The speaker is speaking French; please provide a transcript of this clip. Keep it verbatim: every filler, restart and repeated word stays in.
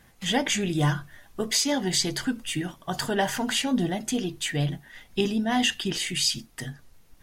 Jacques Julliard observe cette rupture entre la fonction de l'intellectuel et l'image qu'il suscite.